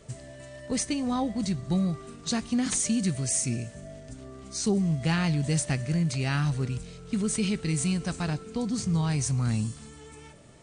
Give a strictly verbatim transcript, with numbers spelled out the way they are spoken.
pois tenho algo de bom, já que nasci de você. Sou um galho desta grande árvore que você representa para todos nós, mãe.